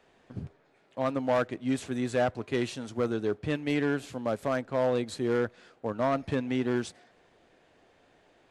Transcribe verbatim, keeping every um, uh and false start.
on the market used for these applications, whether they're pin meters from my fine colleagues here or non-pin meters.